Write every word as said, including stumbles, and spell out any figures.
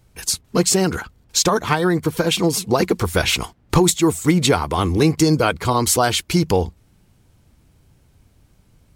It's like Sandra. Start hiring professionals like a professional. Post your free job on linkedin dot com slash people